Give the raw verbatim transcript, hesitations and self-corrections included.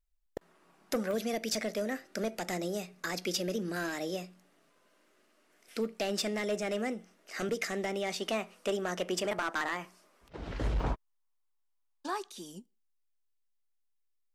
तुम रोज मेरा पीछा करते हो ना, तुम्हें पता नहीं है आज पीछे मेरी माँ आ रही है। तू टेंशन ना ले जाने मन, हम भी खानदानी आशिक हैं, तेरी माँ के पीछे मेरा बाप आ रहा है। Likey